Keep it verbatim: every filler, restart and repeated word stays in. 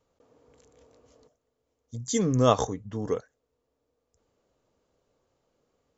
иди нахуй дура